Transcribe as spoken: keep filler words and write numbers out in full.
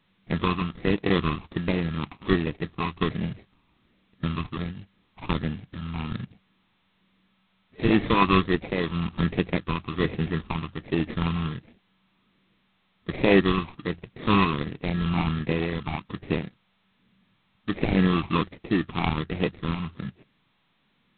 involving court orders to Bellarmine to clear up the car criminals, and with them, Kevin and Norman. Police soldiers were present and took up their positions in front of the two trainers. The soldiers looked surly on the man they were about to kill. The trainers looked too tired to hit for anything.